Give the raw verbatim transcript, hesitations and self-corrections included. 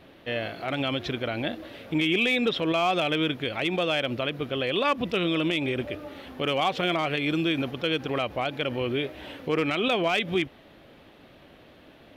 அரங்கு அமைச்சிருக்கிறாங்க. இங்கே இல்லை என்று சொல்லாத அளவிற்கு ஐம்பதாயிரம் தலைப்புகளில் எல்லா புத்தகங்களுமே இங்கே இருக்குது. ஒரு வாசகனாக இருந்து இந்த புத்தக திருவிழா பார்க்குற போது ஒரு நல்ல வாய்ப்பு